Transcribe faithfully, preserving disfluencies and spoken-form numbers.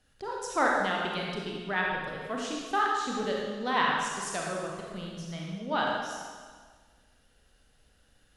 Dot's heart now began to beat rapidly, for she thought she would at last discover what the Queen's name was.